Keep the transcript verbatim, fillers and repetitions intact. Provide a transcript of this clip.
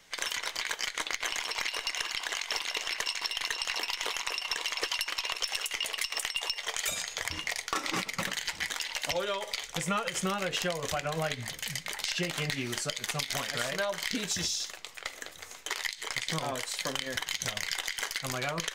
Oh no! It's not. It's not a show if I don't like shake into you at some point, right? I smell peaches. Oh, oh, it's from here. No. I'm like, I don't.